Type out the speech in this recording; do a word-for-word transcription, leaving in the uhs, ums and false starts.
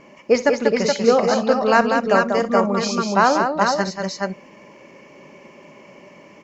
És d'aplicació en tot l'àmbit del terme municipal de Sant